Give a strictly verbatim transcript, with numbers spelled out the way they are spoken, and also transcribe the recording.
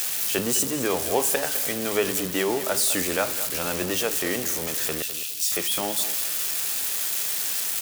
J'ai décidé de refaire une nouvelle vidéo à ce sujet-là. J'en avais déjà fait une, je vous mettrai le lien dans la description.